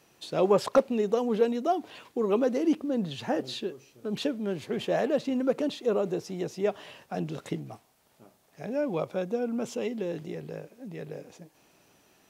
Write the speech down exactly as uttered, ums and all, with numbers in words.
هو سقط النظام وجا نظام، ورغم ذلك ما نجحتش، ما مشى ما نجحوش. علاش؟ لان ما كانش اراده سياسيه عند القمه. هذا هو. فهذا المسائل ديال ديال